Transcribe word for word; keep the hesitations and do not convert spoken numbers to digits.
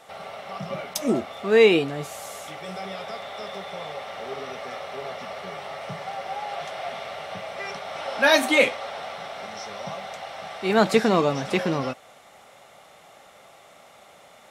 ウェイナイス。ディフェンダーに当たったところボールが出てコーナーキック。ナイスキー。今のチェフの方がうまい。チェフの方が